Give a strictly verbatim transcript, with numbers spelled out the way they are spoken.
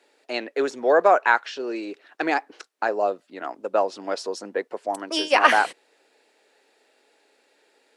And it was more about actually, I mean, I, I love, you know, the bells and whistles and big performances yeah. and all that.